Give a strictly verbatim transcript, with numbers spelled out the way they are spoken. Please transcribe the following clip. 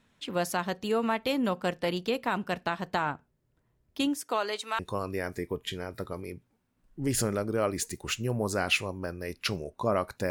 વસાહતીઓ માટે નોકર તરીકે કામ કરતા હતા. કિંગ્સ કોલેજમાં kalandjátékot csináltak, ami viszonylag realisztikus nyomozás van benne, egy csomó karakter.